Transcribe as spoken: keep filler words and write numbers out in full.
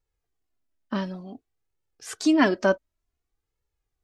あの、好きな歌